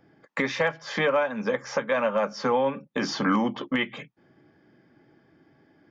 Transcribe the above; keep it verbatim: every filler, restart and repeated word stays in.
Geschäftsführer in sechster Generation ist Ludwig